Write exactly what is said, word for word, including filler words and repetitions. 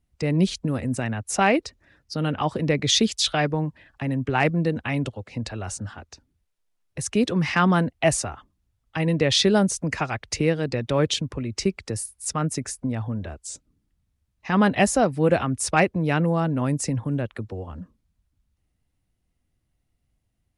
der nicht nur in seiner Zeit, sondern auch in der Geschichtsschreibung einen bleibenden Eindruck hinterlassen hat. Es geht um Hermann Esser, einen der schillerndsten Charaktere der deutschen Politik des zwanzigsten Jahrhunderts. Hermann Esser wurde am zweiten Januar neunzehnhundert geboren.